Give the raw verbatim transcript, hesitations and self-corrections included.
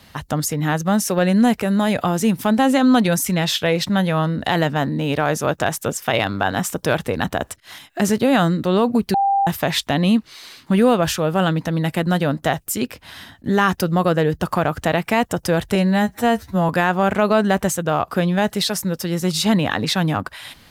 láttam színházban, szóval én nekem nagy, az én fantáziám nagyon színesre és nagyon elevenné rajzolta ezt az fejemben, ezt a történetet. Ez egy olyan dolog, úgy tud lefesteni, hogy olvasol valamit, ami neked nagyon tetszik, látod magad előtt a karaktereket, a történetet, magával ragad, leteszed a könyvet, és azt mondod, hogy ez egy zseniális anyag.